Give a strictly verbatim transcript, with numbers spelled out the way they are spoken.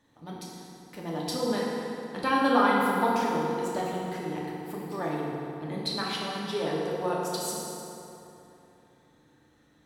Camilla Tillman, and down the line from Montreal is Devlin Kulek from Grain, an international N G O that works to support